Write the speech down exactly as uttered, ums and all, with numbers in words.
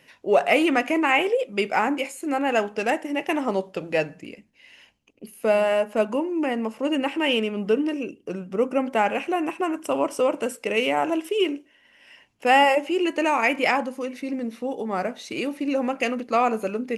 واي مكان عالي بيبقى عندي احساس ان انا لو طلعت هناك انا هنط بجد يعني. ف... فجم المفروض ان احنا يعني من ضمن ال- البروجرام بتاع الرحله ان احنا نتصور صور تذكاريه على الفيل. ففي اللي طلعوا عادي قعدوا فوق الفيل من فوق وما اعرفش ايه، وفي اللي هما كانوا بيطلعوا على زلومة